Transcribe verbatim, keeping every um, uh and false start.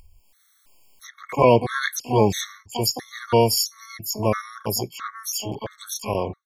Carbon explosion just lost its light as it traveled through time.